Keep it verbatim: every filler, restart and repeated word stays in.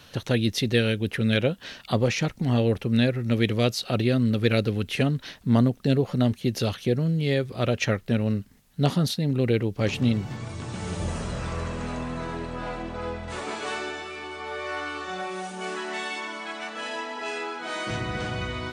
Թղթագիտի դերակցությունները ավաշարկ հաղորդումներ նվիրված արյան նվիրատվության մանուկներու խնամքի ծախքերուն եւ առաջարկներուն նախանցնիմ լուրերու բաժնին